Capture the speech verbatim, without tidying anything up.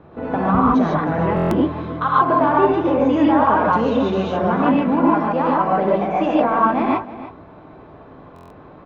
तमाम जानकारी आपको बता दें कि तहसीलदार राजेश वर्मा ने भ्रूण हत्या और कई ऐसे अपराध हैं